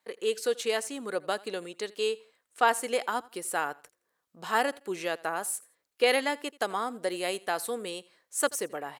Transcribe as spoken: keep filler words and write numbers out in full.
ایک سو چھیاسی مربع کلومیٹر کے فاصل آب کے ساتھ بھارت پوژا طاس کیرالہ کے تمام دریائی طاسوں میں سب سے بڑا ہے۔